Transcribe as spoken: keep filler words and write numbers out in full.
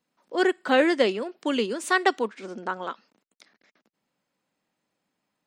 ஒரு கழுதையும் புலியும் சண்டை போட்டுட்டு இருந்தாங்களாம்.